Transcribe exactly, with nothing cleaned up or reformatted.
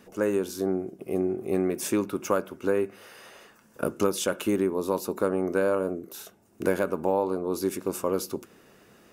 players in, in, in midfield to try to play. Uh, plus Shaqiri was also coming there, and they had the ball, and it was difficult for us to